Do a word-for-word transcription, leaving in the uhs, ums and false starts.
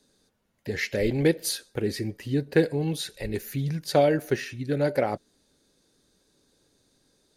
Der Steinmetz präsentierte uns eine Vielzahl verschiedener Grabsteine.